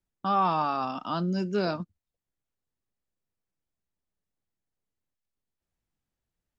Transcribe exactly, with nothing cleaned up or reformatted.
Aa, anladım.